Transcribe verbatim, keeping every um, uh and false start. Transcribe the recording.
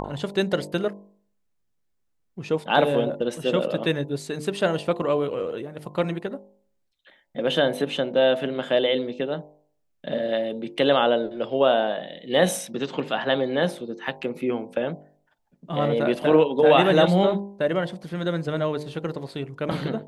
انا شفت انترستيلر وشفت عارفه انترستيلر؟ وشفت اه تينت، بس انسبشن انا مش فاكره قوي، يعني فكرني بيه كده. يا باشا، انسبشن ده فيلم خيال علمي كده. آه بيتكلم على اللي هو ناس بتدخل في احلام الناس وتتحكم فيهم، فاهم؟ اه انا يعني تق- تق- بيدخلوا جوه تقريبا يا اسطى، احلامهم. تقريبا انا شفت الفيلم ده من زمان قوي بس مش فاكر تفاصيله، كمل كده.